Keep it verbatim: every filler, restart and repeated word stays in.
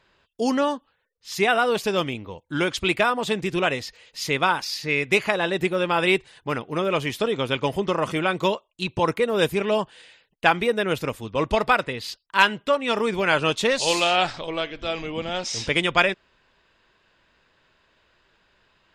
Uno se ha dado este domingo. Lo explicábamos en titulares. Se va, se deja el Atlético de Madrid, bueno, uno de los históricos del conjunto rojiblanco y, por qué no decirlo, también de nuestro fútbol. Por partes, Antonio Ruiz, buenas noches. Hola, hola, ¿qué tal? Muy buenas. Un pequeño paréntesis.